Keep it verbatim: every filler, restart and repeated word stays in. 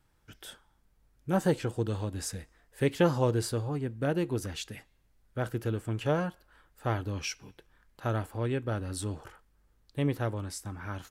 نه فکر خود حادثه، فکر حادثه های بد گذشته. وقتی تلفن کرد فرداش بود، طرفهای بعد از ظهر. نمی توانستم حرف